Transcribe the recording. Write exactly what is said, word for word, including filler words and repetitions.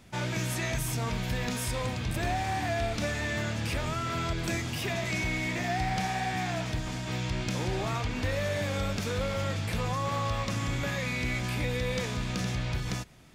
Is there something so very complicated? Oh, I'll never